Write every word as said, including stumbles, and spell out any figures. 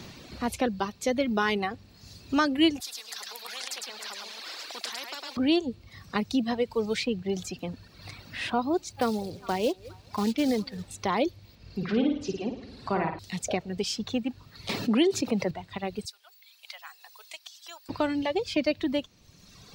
আজকাল বাচ্চাদের বায়না, মা গ্রিল চিকেন খাবো, গ্রিল চিকেন খাবো, কোথায় পাবো গ্রিল আর কিভাবে করব সেই গ্রিল চিকেন। সহজতম উপায়ে কন্টিনেন্টাল স্টাইল গ্রিল চিকেন করা আজকে আপনাদের শিখিয়ে দিব। গ্রিল চিকেনটা দেখার আগে চলুন এটা রান্না করতে কী কী উপকরণ লাগে সেটা একটু দেখি।